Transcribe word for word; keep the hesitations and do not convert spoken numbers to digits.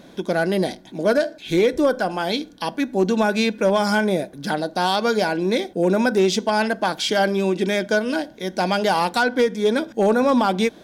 කරන්නේ නැහැ. මොකද හේතුව තමයි අපි පොදු මගී ප්‍රවාහනය ජනතාව යන්නේ ඕනම දේශපාලන පක්ෂයන් නියෝජනය කරන ඒ තමන්ගේ ආකල්පයේ තියෙන ඕනම මගී